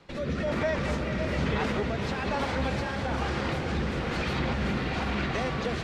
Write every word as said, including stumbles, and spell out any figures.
At kumansada ng kumansada. Then just